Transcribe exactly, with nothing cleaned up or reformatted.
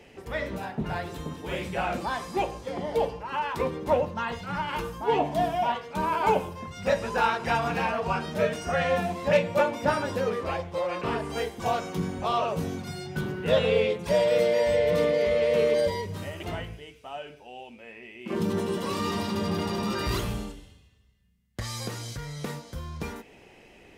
We black dice, we go like roll night, Clippers are going at a one, two, three. Keep them coming till we wait for a nice sweet pot of Dilly tea. And a great big bow for me.